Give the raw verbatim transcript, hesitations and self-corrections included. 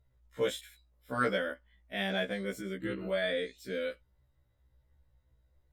pushed further. And I think this is a good way to